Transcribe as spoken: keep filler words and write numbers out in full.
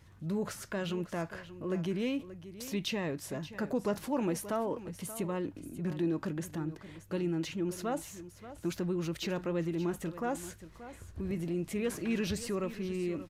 двух, скажем так, лагерей встречаются. Какой платформой стал фестиваль «Бердуйно Кыргызстан»? Галина, начнем с вас, потому что вы уже вчера проводили мастер-класс, увидели интерес и режиссеров, и